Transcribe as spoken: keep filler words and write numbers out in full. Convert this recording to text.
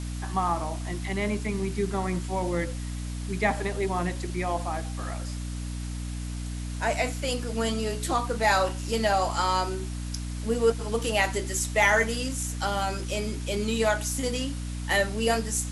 model, and, and anything we do going forward, we definitely want it to be all five boroughs. I, I think when you talk about, you know, um, we were looking at the disparities um, in, in New York City, and we understand